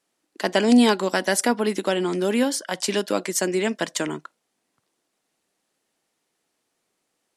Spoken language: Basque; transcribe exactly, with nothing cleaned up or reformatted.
Kataluniako gatazka politikoaren ondorioz atxilotuak izan diren pertsonak.